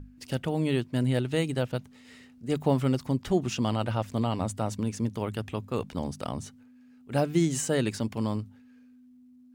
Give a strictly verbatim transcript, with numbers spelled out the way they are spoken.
kartonger ut med en hel vägg därför att det kom från ett kontor som man hade haft någon annanstans men liksom inte orkat plocka upp någonstans. Och det här visar ju liksom på någon